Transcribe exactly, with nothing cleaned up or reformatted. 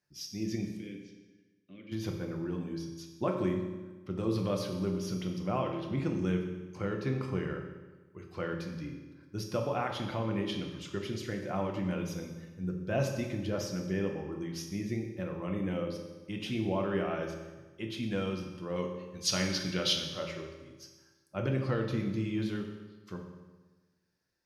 The sneezing fits. Allergies have been a real nuisance. Luckily, for those of us who live with symptoms of allergies, we can live Claritin Clear with Claritin D. This double action combination of prescription strength allergy medicine and the best decongestant available relieves sneezing and a runny nose, itchy, watery eyes, itchy nose and throat, and sinus congestion and pressure with ease. I've been a Claritin D user for